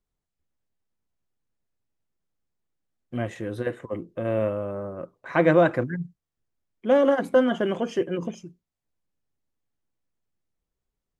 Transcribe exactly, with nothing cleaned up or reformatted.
ماشي زي الفل. أه حاجة بقى كمان. لا لا استنى عشان نخش نخش.